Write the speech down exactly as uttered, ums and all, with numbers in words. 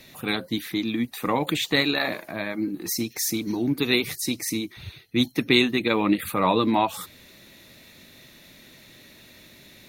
relativ viele Leute Fragen stellen, ähm, sei es im Unterricht, sei es in Weiterbildungen, die ich vor allem mache.